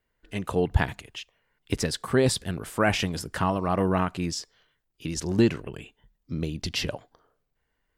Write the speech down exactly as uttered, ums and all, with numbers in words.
and cold packaged. It's as crisp and refreshing as the Colorado Rockies. It is literally made to chill.